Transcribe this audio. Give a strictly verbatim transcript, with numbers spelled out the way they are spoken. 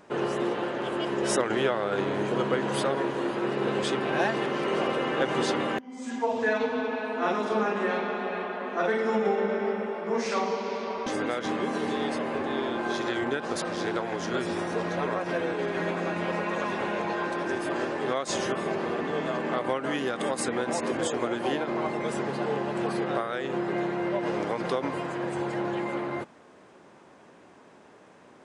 Sans lui, euh, il n'y aurait pas eu tout ça. Impossible. Impossible. Supporters à notre manière, avec nos mots, nos chants. Là, j'ai des, des lunettes parce que j'ai les larmes aux yeux. Non, c'est sûr. Avant lui, il y a trois semaines, c'était M. Maleville. Pareil, un grand homme.